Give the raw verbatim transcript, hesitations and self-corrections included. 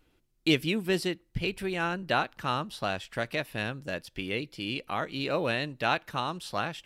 If you visit patreon.com slash trekfm, that's P-A-T-R-E-O-N dot com slash